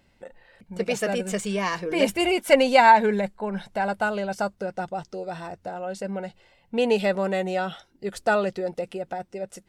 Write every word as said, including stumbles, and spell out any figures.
Se pistät itsesi jäähylle. Pistin itseni jäähylle, kun täällä tallilla sattuu ja tapahtuu vähän. Että täällä oli semmoinen minihevonen ja yksi tallityöntekijä päättivät sit